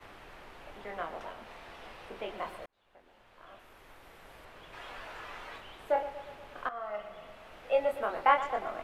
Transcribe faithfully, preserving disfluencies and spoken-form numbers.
You're not alone. It's a big message for me. So, uh, in this moment, back to the moment.